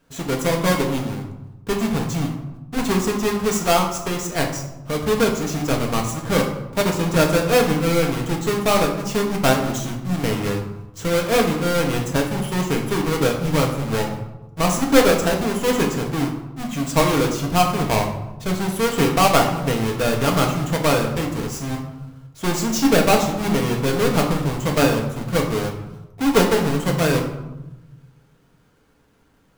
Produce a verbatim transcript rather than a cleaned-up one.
是个糟糕的命名。根据统计，目前身兼特斯拉、SpaceX 和推特执行长的马斯克，他的身价在二零二二年就蒸发了一千一百五十亿美元，成为二零二二年财富缩水最多的亿万富翁。马斯克的财富缩水程度一举超越了其他富豪，像是缩水八百亿美元的亚马逊创办人贝佐斯，损失七百八十亿美元的 Meta 共同创办人祖克伯， Google 共同创办人